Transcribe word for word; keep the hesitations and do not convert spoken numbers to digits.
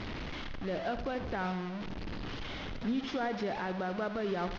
Le eƒe ta nu, ŋutsua dze agbagba be yeaƒo